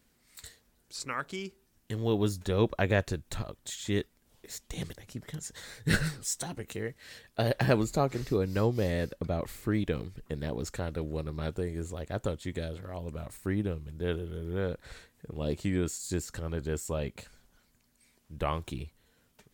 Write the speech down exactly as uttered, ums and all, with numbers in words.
snarky. And what was dope, I got to talk shit. Damn it, I keep stop it, Carrie. I, I was talking to a nomad about freedom, and that was kind of one of my things. Like, I thought you guys were all about freedom and da da da da. And like, he was just kind of just like donkey.